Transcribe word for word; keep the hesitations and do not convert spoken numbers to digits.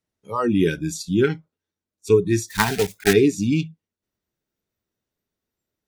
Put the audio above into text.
earlier this year. So it is kind of crazy.